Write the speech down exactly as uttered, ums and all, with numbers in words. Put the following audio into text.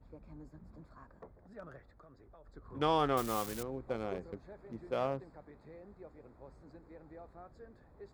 Wer käme sonst in Frage? Sie haben recht, kommen Sie, auf zu Kurs. No, no, no, mi non mi gusta nada eso. Quizás... Dem Kapitän, die auf ihren Posten sind, während wir auf Fahrt sind, ist